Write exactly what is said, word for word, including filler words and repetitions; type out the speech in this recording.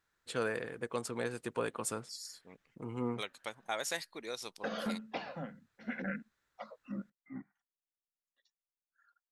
hecho de, de consumir ese tipo de cosas. Sí. Ujú. Lo que pa- a veces es curioso porque